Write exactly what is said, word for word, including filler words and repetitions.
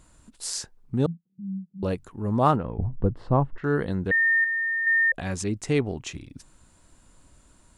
milk like Romano, but softer and there as a table cheese.